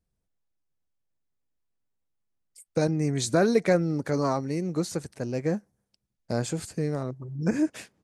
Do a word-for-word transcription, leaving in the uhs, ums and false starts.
استني، مش ده اللي كان كانوا عاملين جثة في التلاجة؟ انا شفت ايه على